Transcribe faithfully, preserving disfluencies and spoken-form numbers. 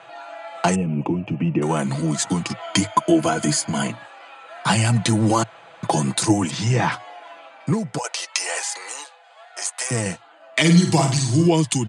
I am going to be the one who is going to take over this mine. I am the one in control here. Nobody dares me. Is there anybody who wants to